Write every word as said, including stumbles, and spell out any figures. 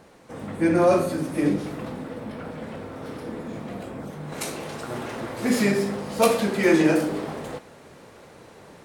in our system. This is subcutaneous